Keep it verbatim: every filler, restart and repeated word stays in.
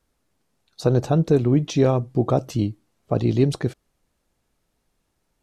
Seine Tante Luigia Bugatti war die Lebensgefährtin